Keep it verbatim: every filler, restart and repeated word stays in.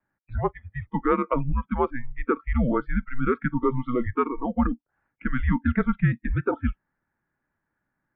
es más difícil tocar algunos temas en Guitar Hero o así de primeras que tocarlos en la guitarra, ¿no? Bueno, que me lío. El caso es que en Metal Hell